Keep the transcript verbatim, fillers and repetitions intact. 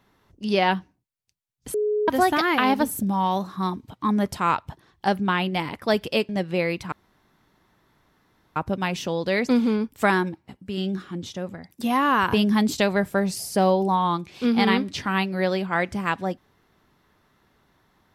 Yeah. I, like I have a small hump on the top of my neck, like in the very top. top of my shoulders mm-hmm. from being hunched over. Yeah. Being hunched over for so long. Mm-hmm. And I'm trying really hard to have like